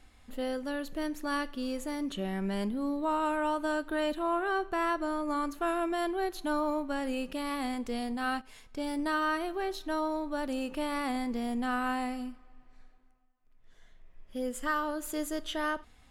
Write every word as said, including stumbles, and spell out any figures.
Fiddlers, pimps, lackeys, and chairmen, who are all the great whore of Babylon's vermin, which nobody can deny, deny, which nobody can deny. His house is a trap,